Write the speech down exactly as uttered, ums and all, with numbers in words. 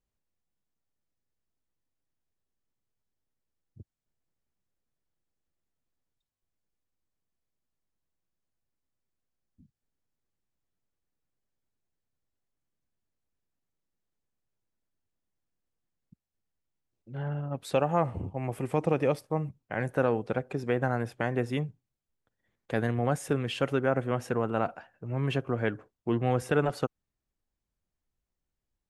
آه، بصراحة هما في الفترة دي أصلا، يعني أنت لو تركز بعيدا عن إسماعيل ياسين، كان الممثل مش شرط بيعرف يمثل ولا لأ، المهم شكله حلو والممثلة نفسها.